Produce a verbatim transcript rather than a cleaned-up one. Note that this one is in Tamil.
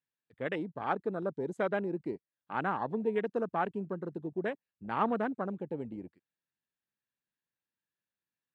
கடை பார்க்க நல்லா பெருசா தான் இருக்கு. ஆனா அவங்க இடத்துல பார்க்கிங் பண்றதுக்கு கூட நாம தான் பணம் கட்ட வேண்டியிருக்கு.